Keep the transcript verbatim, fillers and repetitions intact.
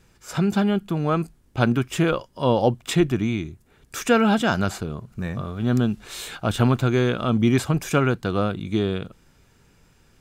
삼, 사 년 동안 반도체 어, 업체들이 투자를 하지 않았어요. 네. 어, 왜냐하면 아, 잘못하게 아, 미리 선투자를 했다가 이게